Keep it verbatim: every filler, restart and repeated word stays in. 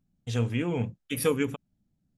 Já ouviu? O que que você ouviu falar?